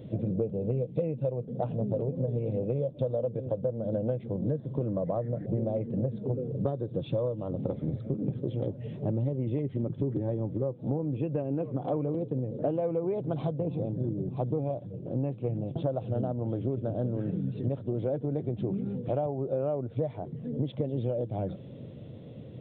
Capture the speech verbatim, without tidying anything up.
في البلد هذه، هذه ثروة احنا ثروتنا هي هذه، ان شاء الله ربي قدرنا ان ننشر الناس الكل مع بعضنا بمعية الناس الكل بعد التشاور مع الاطراف الناس الكل. اما هذه جاي في مكتوب هاي انفلوب مهم جدا ان نسمع اولويات الناس، الاولويات ما نحداش يعني حدوها الناس لهنا. ان شاء الله احنا نعملوا مجهودنا انه ناخذوا اجراءات، ولكن شوف راهو راهو الفلاحه مش كان اجراءات عاجله.